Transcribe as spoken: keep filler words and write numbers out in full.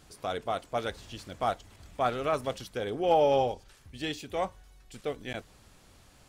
Stary, patrz, patrz jak cisnę, patrz. Patrz, raz, dwa, trzy, cztery. Wow! Widzieliście to? Czy to? Nie.